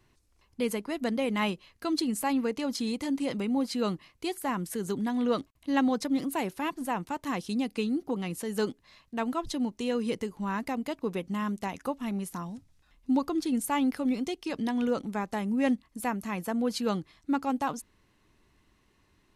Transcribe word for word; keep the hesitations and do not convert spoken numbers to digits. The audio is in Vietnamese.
Để giải quyết vấn đề này, công trình xanh với tiêu chí thân thiện với môi trường, tiết giảm sử dụng năng lượng là một trong những giải pháp giảm phát thải khí nhà kính của ngành xây dựng, đóng góp cho mục tiêu hiện thực hóa cam kết của Việt Nam tại C O P hai mươi sáu. Một công trình xanh không những tiết kiệm năng lượng và tài nguyên, giảm thải ra môi trường mà còn tạo